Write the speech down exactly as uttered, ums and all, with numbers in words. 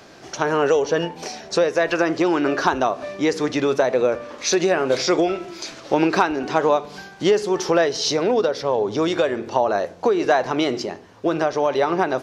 穿上了肉身。所以在这段经文能看到耶稣基督在这个世界上的事工。我们看他说，耶稣出来行路的时候，有一个人跑来跪在他面前，问他说，良善的